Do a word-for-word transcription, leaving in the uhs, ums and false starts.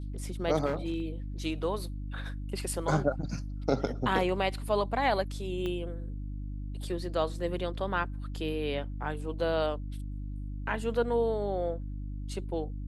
esses médicos Aham. de de idoso, que eu esqueci o nome. Aí o médico falou pra ela que que os idosos deveriam tomar, porque ajuda ajuda no tipo